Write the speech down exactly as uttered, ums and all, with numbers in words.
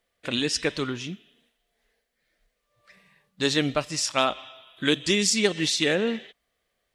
l'eschatologie. Deuxième partie sera le désir du ciel.